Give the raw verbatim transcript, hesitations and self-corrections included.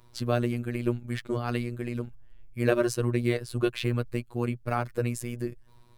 சிவாலயங்களிலும் விஷ்ணு ஆலயங்களிலும் இளவரசருடைய சுகக்ஷேமத்தை கோரி பிரார்த்தனை செய்து